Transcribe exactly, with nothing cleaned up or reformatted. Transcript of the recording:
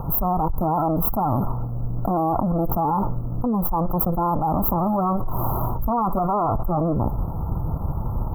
för att jag älskar eh, olika instanser i världen och så. Och jag att jag var från